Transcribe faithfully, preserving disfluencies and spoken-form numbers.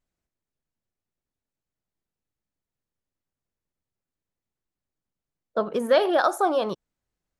طب ازاي هي اصلا يعني